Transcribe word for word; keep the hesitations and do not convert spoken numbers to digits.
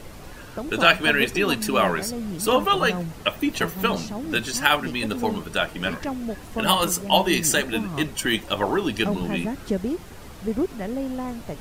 The documentary is nearly two hours, so it felt like a feature film that just happened to be in the form of a documentary, and has all the excitement and intrigue of a really good movie.